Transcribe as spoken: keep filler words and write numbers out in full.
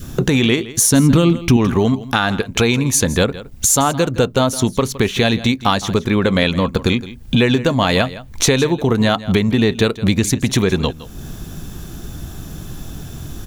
കൊൽക്കത്തയിലെ central tool room and training centre Sagar Datta super speciality ആശുപത്രിയുടെ മേൽനോട്ടത്തിൽ ലളിതമായ ചെലവ് കുറഞ്ഞ വെന്റിലേറ്റർ വികസിപ്പിച്ചു വരുന്നു.